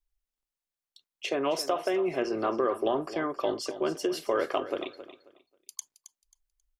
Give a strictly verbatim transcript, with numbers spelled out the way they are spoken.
Channel stuffing has a number of long-term consequences for a company.